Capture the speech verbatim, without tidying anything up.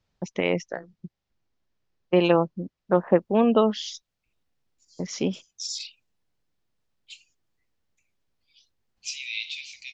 Este, esta, de los, los segundos, así. Sí, sí, de hecho,